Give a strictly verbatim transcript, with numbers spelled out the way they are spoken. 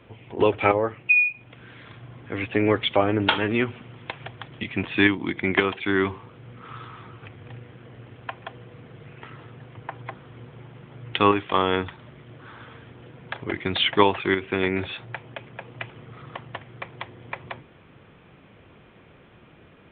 low power. Everything works fine in the menu. You can see we can go through totally fine. We can scroll through things.